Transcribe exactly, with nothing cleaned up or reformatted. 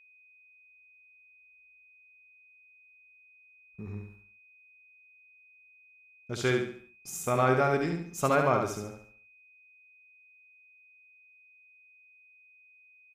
Hı hı. Ha şey sanayiden dediğin Sanayi Mahallesi mi?